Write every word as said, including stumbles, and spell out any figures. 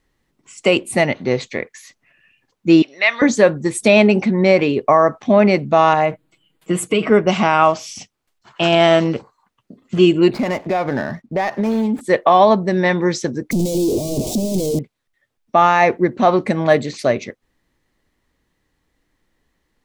state Senate districts. The members of the standing committee are appointed by the Speaker of the House and the Lieutenant Governor. That means that all of the members of the committee are appointed by Republican legislature.